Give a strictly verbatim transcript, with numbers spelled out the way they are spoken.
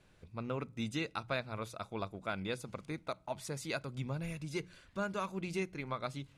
Menurut D J, apa yang harus aku lakukan? Dia seperti terobsesi atau gimana ya D J? Bantu aku D J, terima kasih.